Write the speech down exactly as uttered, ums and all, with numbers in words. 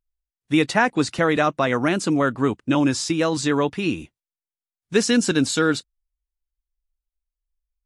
The attack was carried out by a ransomware group known as C L zero P. This incident serves